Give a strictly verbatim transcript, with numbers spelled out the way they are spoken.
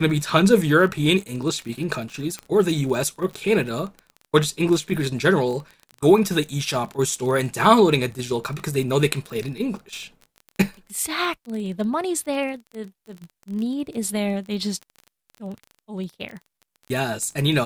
going to be tons of European English-speaking countries, or the U S or Canada, or just English speakers in general, going to the eShop or store and downloading a digital copy because they know they can play it in English. Exactly. The money's there. The, the need is there. They just don't fully care. Yes. And, you know,